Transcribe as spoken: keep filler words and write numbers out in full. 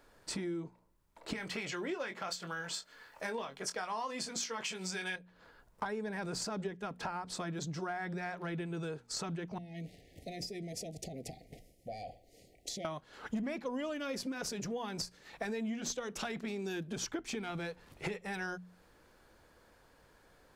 to Camtasia Relay customers. And look, it's got all these instructions in it. I even have the subject up top, so I just drag that right into the subject line, and I save myself a ton of time. Wow. So you make a really nice message once, and then you just start typing the description of it, hit enter,